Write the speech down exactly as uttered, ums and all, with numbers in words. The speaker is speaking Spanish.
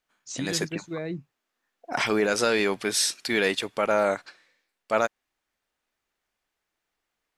en Sí, yo ese siempre tiempo. estuve ahí. Ah, hubiera sabido, pues te hubiera dicho para, para